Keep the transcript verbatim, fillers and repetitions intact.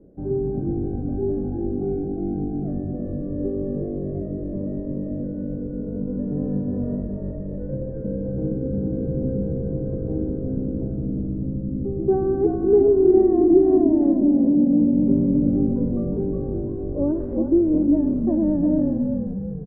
وحدي لها